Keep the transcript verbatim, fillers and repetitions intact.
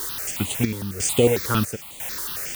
became the Stoic concept.